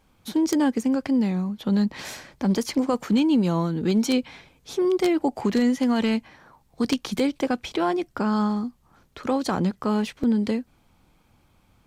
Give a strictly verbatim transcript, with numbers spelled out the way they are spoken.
순진하게 생각했네요. 저는 남자친구가 군인이면 왠지 힘들고 고된 생활에 어디 기댈 데가 필요하니까 돌아오지 않을까 싶었는데